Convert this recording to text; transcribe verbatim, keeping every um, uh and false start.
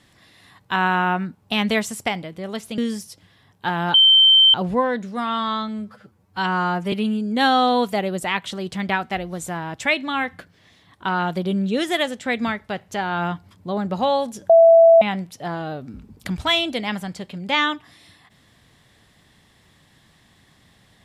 Um, and they're suspended. They're listing used uh, a word wrong. Uh, they didn't know that it was actually turned out that it was a trademark. Uh, they didn't use it as a trademark, but uh, lo and behold, and uh, complained, and Amazon took him down.